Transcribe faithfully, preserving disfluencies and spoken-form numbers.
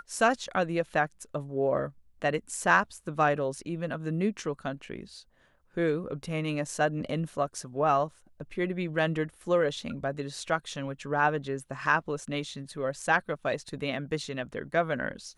Such are the effects of war, that it saps the vitals even of the neutral countries, who, obtaining a sudden influx of wealth, appear to be rendered flourishing by the destruction which ravages the hapless nations who are sacrificed to the ambition of their governors,